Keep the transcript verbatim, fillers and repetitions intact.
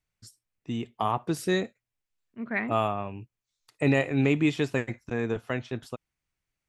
the opposite. Okay. Um, and, and maybe it's just like the, the friendships like